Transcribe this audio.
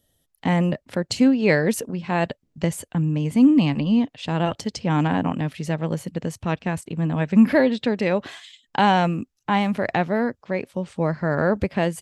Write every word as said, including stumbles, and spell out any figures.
And for two years, we had this amazing nanny. Shout out to Tiana. I don't know if she's ever listened to this podcast, even though I've encouraged her to. Um, I am forever grateful for her because